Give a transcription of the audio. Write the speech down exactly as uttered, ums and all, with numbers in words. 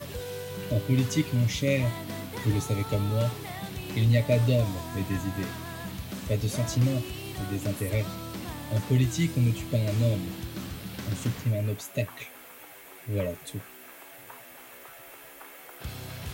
En politique, mon cher, vous le savez comme moi, il n'y a pas d'hommes mais des idées, pas de sentiments mais des intérêts. En politique, on ne tue pas un homme, on supprime un obstacle. Voilà tout.